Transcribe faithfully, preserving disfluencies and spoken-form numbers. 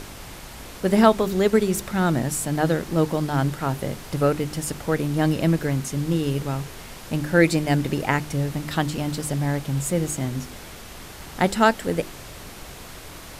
With the help of Liberty's Promise, another local nonprofit devoted to supporting young immigrants in need while encouraging them to be active and conscientious American citizens, I talked with